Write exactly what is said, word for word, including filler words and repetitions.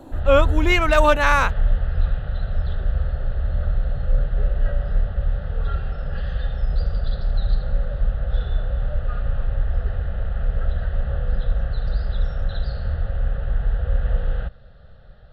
เออกูรีบเร็วๆเถอะนะ